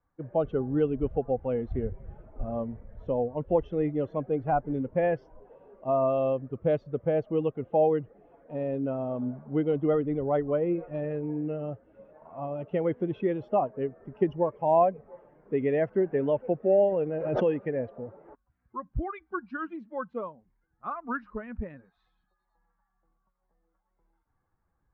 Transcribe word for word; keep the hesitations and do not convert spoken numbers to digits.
A bunch of really good football players here. Um, so unfortunately, you know, some things happened in the past. Uh, the past is the past. We're looking forward, and um, we're going to do everything the right way. And uh, uh, I can't wait for this year to start. They, the kids work hard. They get after it. They love football, and that's all you can ask for. Reporting for Jersey Sports Zone, I'm Rich Crampanis.